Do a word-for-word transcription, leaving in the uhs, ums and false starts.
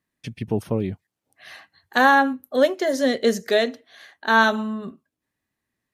should people follow you? Um, LinkedIn is, is good. Um,